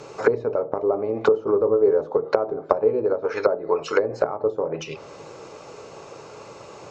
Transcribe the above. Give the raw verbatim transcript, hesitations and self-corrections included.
presa dal Parlamento solo dopo aver ascoltato il parere della società di consulenza Atos Origin.